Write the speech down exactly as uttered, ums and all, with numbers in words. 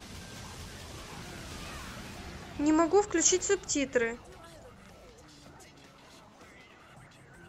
не могу включить субтитры